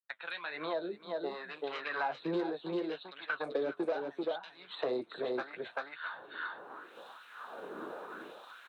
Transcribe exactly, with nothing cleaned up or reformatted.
crema de miel, de, miel, eh, de, de, de las mieles, mieles con esta temperatura, temperatura se cristaliza.